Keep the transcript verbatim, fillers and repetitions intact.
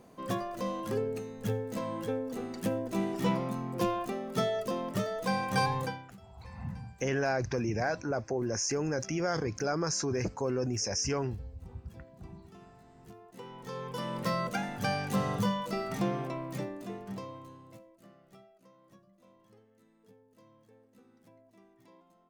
En la actualidad, la población nativa reclama su descolonización.